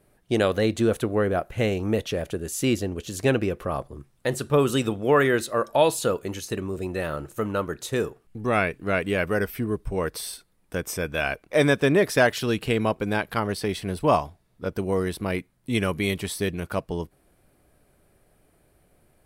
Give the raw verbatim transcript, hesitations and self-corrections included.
you know, they do have to worry about paying Mitch after this season, which is going to be a problem. And supposedly the Warriors are also interested in moving down from number two. Right, right. Yeah, I've read a few reports that said that. And that the Knicks actually came up in that conversation as well, that the Warriors might, you know, be interested in a couple of